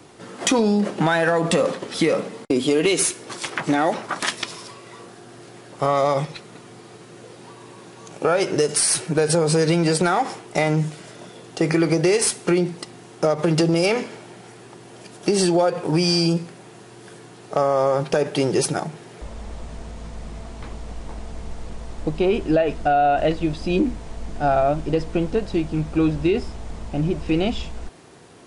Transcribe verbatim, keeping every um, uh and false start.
to my router here. Okay, here it is. Now uh, right, that's that's our setting just now, and take a look at this. Print uh, printer name. This is what we uh, typed in just now. Okay, like uh, as you've seen, uh, it has printed, so you can close this and hit finish.